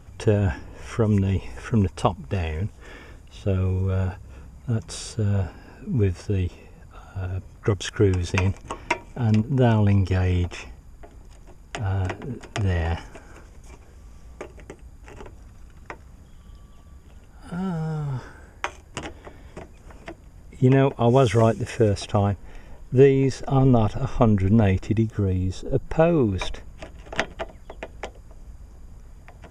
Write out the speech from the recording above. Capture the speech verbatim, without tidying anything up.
uh, from the from the top down. So uh, that's uh, with the uh, grub screws in, and they'll engage uh, there. Uh, you know, I was right the first time. These are not one hundred eighty degrees opposed.